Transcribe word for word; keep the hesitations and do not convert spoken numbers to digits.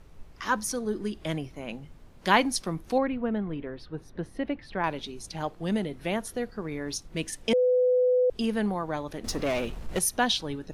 Absolutely anything. Guidance from forty women leaders with specific strategies to help women advance their careers makes it even more relevant today, especially with the